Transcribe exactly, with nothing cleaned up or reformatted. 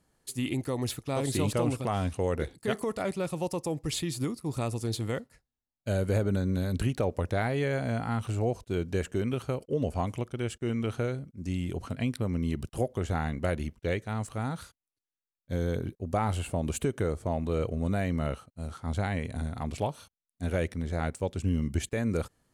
Die inkomensverklaring zelfstandigen geworden. Kun je ja. kort uitleggen wat dat dan precies doet? Hoe gaat dat in zijn werk? Uh, we hebben een, een drietal partijen uh, aangezocht. De deskundigen, onafhankelijke deskundigen, die op geen enkele manier betrokken zijn bij de hypotheekaanvraag. Uh, op basis van de stukken van de ondernemer uh, gaan zij uh, aan de slag. En rekenen ze uit wat is nu een bestendig